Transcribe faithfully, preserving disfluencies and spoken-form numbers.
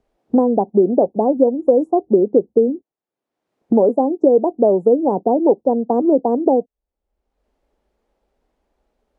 mang đặc điểm độc đáo giống với sóc đĩa trực tuyến. Mỗi ván chơi bắt đầu với nhà cái một trăm tám mươi tám bet.